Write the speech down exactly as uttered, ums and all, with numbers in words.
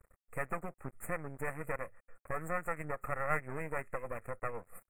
개도국 부채 문제 해결에 건설적인 역할을 할 용의가 있다고 밝혔다고